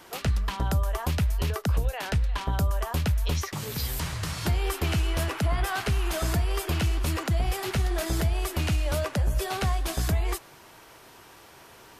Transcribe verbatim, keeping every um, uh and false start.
Ahora locura, ahora escucha. Maybe you cannot be a lady today and tonight. Maybe you'll dance till like a prince.